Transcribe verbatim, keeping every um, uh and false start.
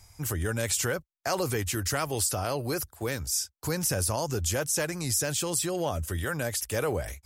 For your next trip, elevate your travel style with Quince. Quince has all the jet-setting essentials you'll want for your next getaway,